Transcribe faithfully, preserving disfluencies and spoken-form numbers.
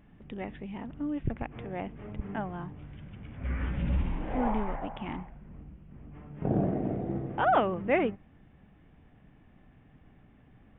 What do we actually have? Oh, we forgot to rest. Oh well. We'll do what we can. Oh, very